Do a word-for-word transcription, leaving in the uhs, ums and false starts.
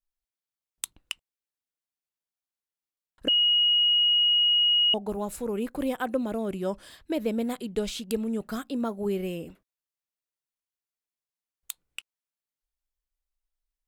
Rũgongo rwa bũrũri kũrĩa andũ marorio metheme na indo cingĩmunyũka imagwĩre.